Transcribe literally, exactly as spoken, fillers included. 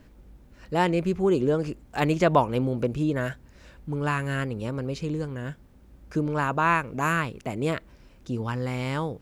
และอันนี้พี่พูดอีกเรื่องอันนี้จะบอกในมุมเป็นพี่นะมึงลางานอย่างเงี้ยมันไม่ใช่เรื่องนะคือมึงลาบ้างได้แต่เนี่ยกี่วันแล้ว